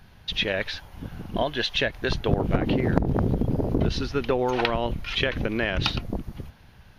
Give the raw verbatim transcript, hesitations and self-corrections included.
checks, I'll just check this door back here. This is the door where I'll check the nest.